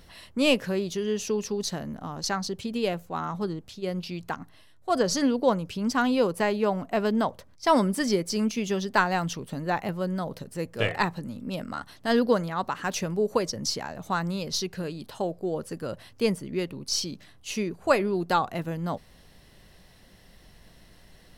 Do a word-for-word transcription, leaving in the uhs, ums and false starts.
你也可以就是输出成呃像是 P D F 啊，或者是 P N G 档，或者是如果你平常也有在用 Evernote， 像我们自己的金句就是大量储存在 Evernote 这个 App 里面嘛，那如果你要把它全部汇整起来的话，你也是可以透过这个电子阅读器去汇入到 Evernote。